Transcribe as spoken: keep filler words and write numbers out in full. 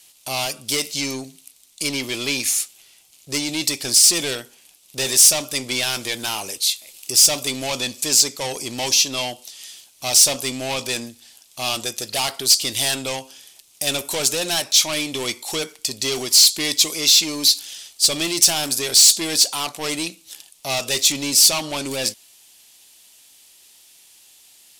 uh, get you any relief, then you need to consider that it's something beyond their knowledge. It's something more than physical, emotional, uh, something more than uh, that the doctors can handle. And of course, they're not trained or equipped to deal with spiritual issues. So many times there are spirits operating uh, that you need someone who has